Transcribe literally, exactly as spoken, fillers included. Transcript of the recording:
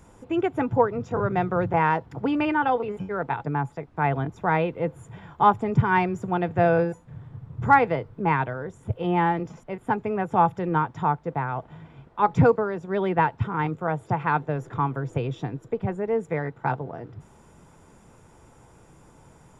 I think it's important to remember that we may not always hear about domestic violence, right? It's oftentimes one of those private matters, and it's something that's often not talked about. October is really that time for us to have those conversations because it is very prevalent.